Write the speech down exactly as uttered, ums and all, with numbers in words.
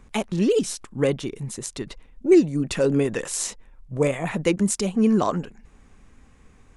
"At least," Reggie insisted, "will you tell me this? Where have they been staying in London?"